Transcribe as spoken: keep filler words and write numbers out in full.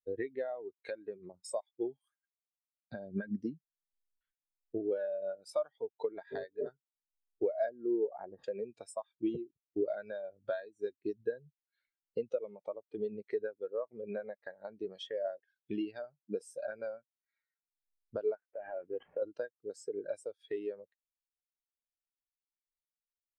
رجع واتكلم مع صاحبه مجدي وصرحه بكل حاجة وقال له علشان انت صاحبي وانا بعزك جدا، انت لما طلبت مني كده بالرغم ان انا كان عندي مشاعر ليها بس انا بلغتها برسالتك، بس للأسف هي ما